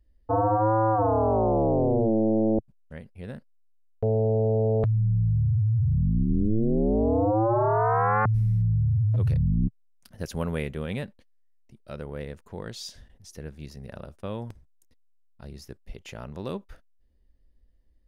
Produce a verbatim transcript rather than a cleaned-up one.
Right, hear that? Okay, that's one way of doing it. The other way, of course, instead of using the L F O, I'll use the pitch envelope.